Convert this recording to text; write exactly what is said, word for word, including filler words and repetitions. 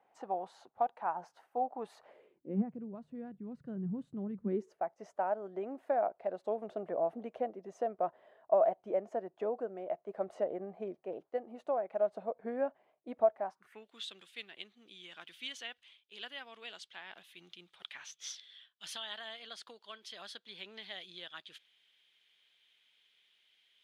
til vores podcast Fokus. Her kan du også høre, at jordskredene hos Nordic Waste faktisk startede længe før katastrofen som blev offentligt kendt i december, og at de ansatte jokede med, at det kom til at ende helt galt. Den historie kan du altså høre i podcasten Fokus, som du finder enten i Radio fires app, eller der, hvor du ellers plejer at finde dine podcasts. Og så er der ellers god grund til også at blive hængende her i Radio